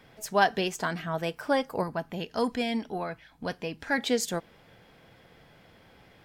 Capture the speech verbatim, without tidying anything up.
It's what based on how they click or what they open or what they purchased or